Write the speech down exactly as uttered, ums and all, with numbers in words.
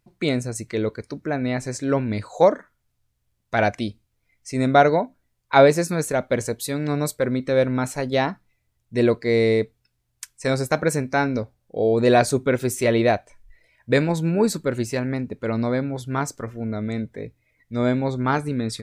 piensas y que lo que tú planeas es lo mejor para ti. Sin embargo, a veces nuestra percepción no nos permite ver más allá de lo que se nos está presentando o de la superficialidad. Vemos muy superficialmente, pero no vemos más profundamente, no vemos más dimensionalmente.